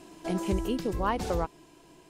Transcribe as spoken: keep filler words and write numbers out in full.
and can eat a wide variety